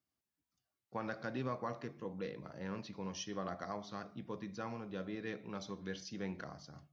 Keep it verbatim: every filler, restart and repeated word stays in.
Quando accadeva qualche problema e non si conosceva la causa, ipotizzavano di avere una sovversiva in casa.